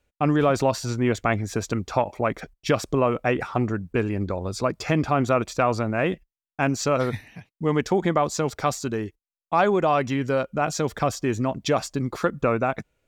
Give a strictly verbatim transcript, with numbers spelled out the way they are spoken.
unrealized losses in the U S banking system top like just below eight hundred billion dollars, like ten times out of two thousand eight. And so when we're talking about self-custody, I would argue that that self-custody is not just in crypto. That